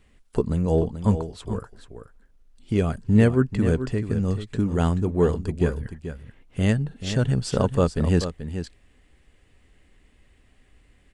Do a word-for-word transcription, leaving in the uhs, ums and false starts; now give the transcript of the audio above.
Footling old uncle's work. He ought never to have taken those two round the world together, and shut himself up in his